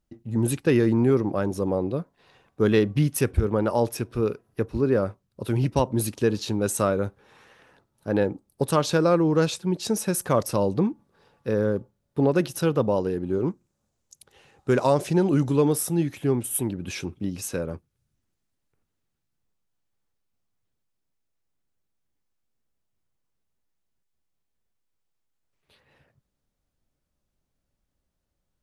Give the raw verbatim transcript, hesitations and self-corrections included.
Müzik de yayınlıyorum aynı zamanda. Böyle beat yapıyorum, hani altyapı yapılır ya. Atıyorum hip hop müzikler için vesaire. Hani o tarz şeylerle uğraştığım için ses kartı aldım. Ee, Buna da gitarı da bağlayabiliyorum. Böyle amfinin uygulamasını yüklüyormuşsun gibi düşün bilgisayara.